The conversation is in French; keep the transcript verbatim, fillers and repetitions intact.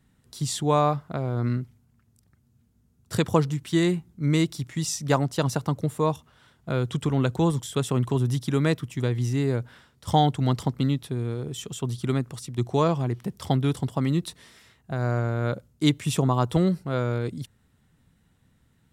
qui soit euh, très proche du pied, mais qui puisse garantir un certain confort euh, tout au long de la course, donc que ce soit sur une course de dix kilomètres où tu vas viser euh, trente ou moins de trente minutes euh, sur, sur dix kilomètres pour ce type de coureur, allez, peut-être trente-deux, trente-trois minutes. Euh, et puis sur marathon, euh, il